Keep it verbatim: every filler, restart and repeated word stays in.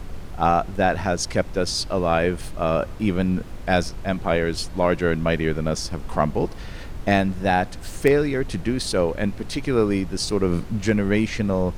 uh, that has kept us alive uh, even as empires larger and mightier than us have crumbled. And that failure to do so, and particularly the sort of generational